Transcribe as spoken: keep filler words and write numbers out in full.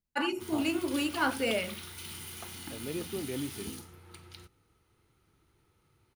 तुम्हारी स्कूलिंग हुई कहाँ से है? मेरी स्कूलिंग दिल्ली से।